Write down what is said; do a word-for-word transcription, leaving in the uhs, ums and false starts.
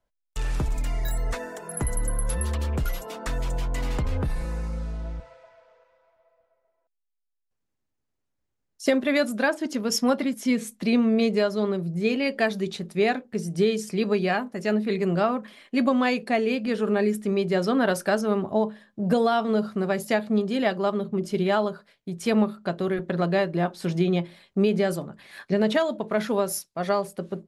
Всем привет, здравствуйте! Вы смотрите стрим «Медиазоны в деле» каждый четверг. Здесь либо я, Татьяна Фельгенгауэр, либо мои коллеги, журналисты «Медиазоны», рассказываем о главных новостях недели, о главных материалах и темах, которые предлагают для обсуждения «Медиазона». Для начала попрошу вас, пожалуйста,